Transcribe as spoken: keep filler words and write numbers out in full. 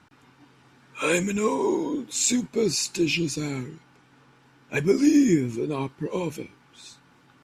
I'm an old, superstitious Arab. I believe in our proverbs.